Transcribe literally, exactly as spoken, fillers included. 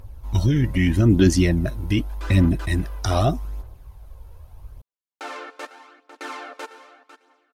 Rue du vingt-deuxième B N N A,